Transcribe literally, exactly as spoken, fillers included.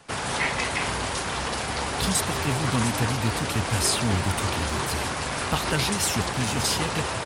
Transportez-vous dans l'Italie de toutes les passions et de toutes les beautés. Partagez sur plusieurs siècles